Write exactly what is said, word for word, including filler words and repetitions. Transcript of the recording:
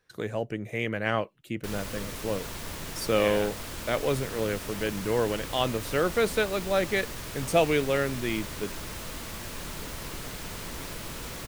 basically helping Heyman out, keeping that thing afloat. So yeah. that wasn't really a forbidden door. When it, on the surface it looked like it, until we learned the, the